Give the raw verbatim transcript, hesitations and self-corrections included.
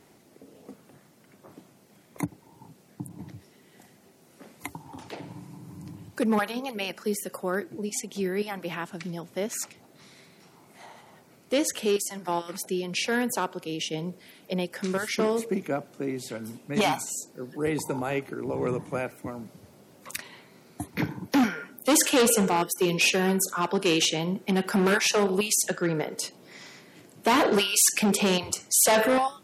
Good morning, and may it please the Court. Lisa Geary on behalf of Neil Fisk. This case involves the insurance obligation in a commercial... Speak up, please, and maybe yes. raise the mic or lower the platform. This case involves the insurance obligation in a commercial lease agreement. That lease contained several